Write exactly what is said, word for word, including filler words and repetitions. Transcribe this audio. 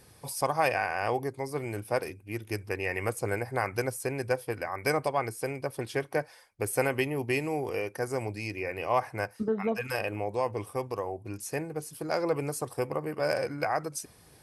الصراحة يعني وجهة نظري إن الفرق كبير جدا. يعني مثلا إحنا عندنا السن ده في ال... عندنا طبعا السن ده في الشركة، بس أنا بيني وبينه آه، كذا مدير. يعني أه إحنا بالظبط. عندنا الموضوع بالخبرة وبالسن، بس في الأغلب الناس الخبرة بيبقى عدد